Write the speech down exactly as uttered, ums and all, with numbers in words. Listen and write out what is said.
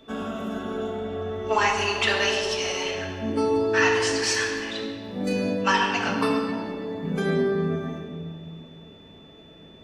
اومدی اینجا بگی که هنوز دوستم داری. منو نگاه کن.